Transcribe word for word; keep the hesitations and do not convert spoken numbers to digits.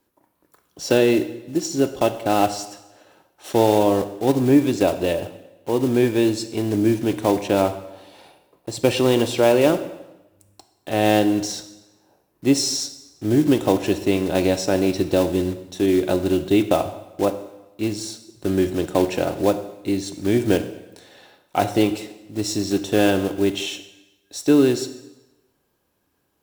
So this is a podcast for all the movers out there, all the movers in the movement culture, especially in Australia. And this movement culture thing, I guess I need to delve into a little deeper. What is the movement culture? What is movement? I think this is a term which still is